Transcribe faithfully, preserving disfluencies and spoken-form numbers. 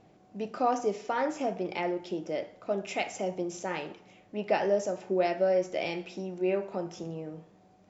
Because if funds have been allocated, contracts have been signed, regardless of whoever is the M P will continue